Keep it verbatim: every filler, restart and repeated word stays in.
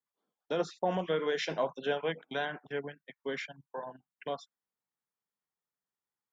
There is a formal derivation of the generic Langevin equation from classics.